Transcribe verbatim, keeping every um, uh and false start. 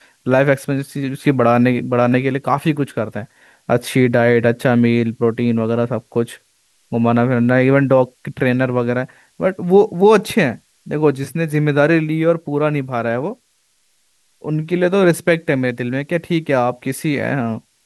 Life expectancy उसकी बढ़ाने बढ़ाने के लिए काफ़ी कुछ करते हैं। अच्छी डाइट, अच्छा मील, प्रोटीन वगैरह सब कुछ, घुमाना फिरना, इवन डॉग के ट्रेनर वगैरह। बट वो वो अच्छे हैं। देखो, जिसने जिम्मेदारी ली है और पूरा निभा रहा है वो, उनके लिए तो रिस्पेक्ट है मेरे दिल में, क्या ठीक है आप किसी है, हाँ।